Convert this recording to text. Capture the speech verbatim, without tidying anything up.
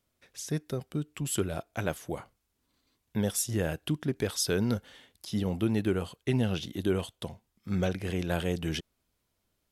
C'est un peu tout cela à la fois. Merci à toutes les personnes qui ont donné de leur énergie et de leur temps, malgré l'arrêt de